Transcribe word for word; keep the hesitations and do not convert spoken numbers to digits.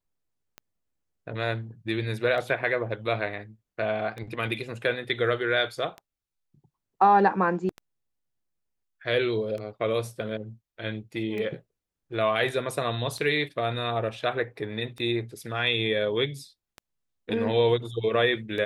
تمام، دي بالنسبة لي أكتر حاجة بحبها يعني. فأنت ما عندكيش مشكلة إن أنت تجربي الراب صح؟ اه لا ما عندي. حلو، خلاص تمام. أنت مم. لو عايزة مثلا مصري، فأنا أرشح لك إن أنت تسمعي ويجز، إن مم. هو ويجز قريب